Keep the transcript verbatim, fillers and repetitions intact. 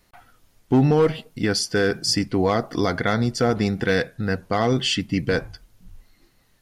Pumori este situat la granița dintre Nepal și Tibet.